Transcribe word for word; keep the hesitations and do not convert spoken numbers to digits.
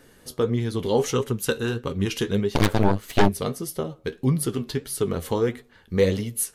was bei mir hier so draufsteht auf dem Zettel. Bei mir steht nämlich einfach nur vierundzwanzigster mit unseren Tipps zum Erfolg. Mehr Leads